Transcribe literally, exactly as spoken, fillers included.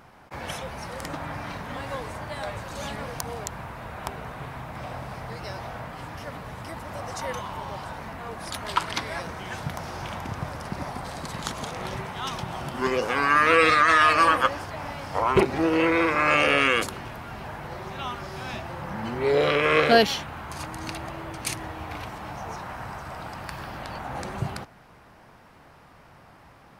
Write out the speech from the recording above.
Push.